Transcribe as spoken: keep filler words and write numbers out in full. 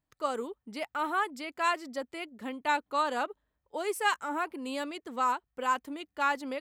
करू जे अहाँ जे काज जतेक घंटा करब ओहिसँ अहाँक नियमित वा प्राथमिक काजमे